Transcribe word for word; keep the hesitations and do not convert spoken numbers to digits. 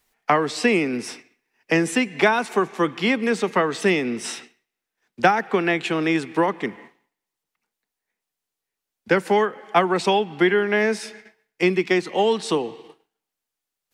our sins and seek God for forgiveness of our sins, that connection is broken. Therefore, unresolved bitterness indicates also